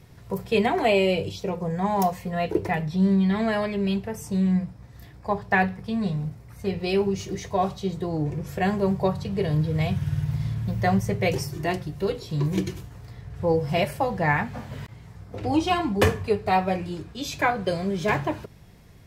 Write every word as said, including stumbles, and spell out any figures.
Porque não é estrogonofe, não é picadinho, não é um alimento assim, cortado pequenininho. Você vê os, os cortes do, do frango, é um corte grande, né? Então, você pega isso daqui todinho, vou refogar. O jambu que eu tava ali escaldando já tá...